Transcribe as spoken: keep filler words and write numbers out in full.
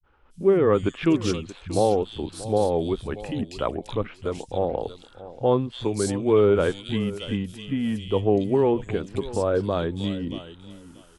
Where are the children, small, so small, with my teeth I will crush them all? On so many wood I feed, feed, feed, the whole world can't supply my need.